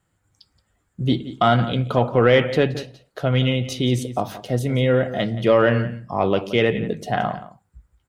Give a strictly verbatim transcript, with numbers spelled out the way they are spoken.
The unincorporated communities of Casimir and Jordan are located in the town.